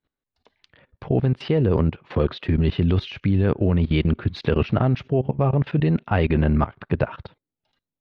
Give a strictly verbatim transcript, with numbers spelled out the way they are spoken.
Provinzielle und volkstümliche Lustspiele ohne jeden künstlerischen Anspruch waren für den eigenen Markt gedacht.